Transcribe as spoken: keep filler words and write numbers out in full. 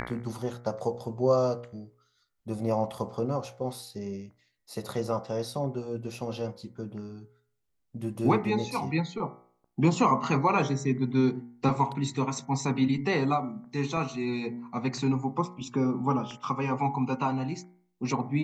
de- d'ouvrir ta propre boîte ou devenir entrepreneur, je pense que c'est, c'est très intéressant de, de changer un petit peu de, de, de, Ouais, de bien sûr, métier. bien sûr. Bien sûr, après, voilà, j'essaie de, de, d'avoir plus de responsabilités. Et là, déjà, j'ai, avec ce nouveau poste, puisque, voilà, je travaillais avant comme data analyst. Aujourd'hui,